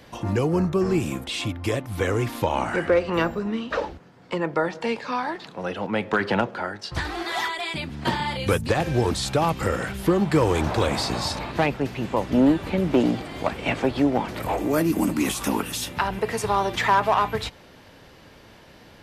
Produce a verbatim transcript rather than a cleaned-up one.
No one believed she'd get very far. You're breaking up with me? In a birthday card? Well, they don't make breaking up cards. But that won't stop her from going places. Frankly, people, you can be whatever you want. Why do you want to be a stewardess? Um, because of all the travel opportunities.